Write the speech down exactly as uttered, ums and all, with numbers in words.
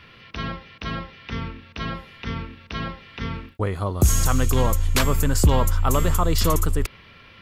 Wait, hold up. Time to glow up. Never finna slow up. I love it how they show up cause they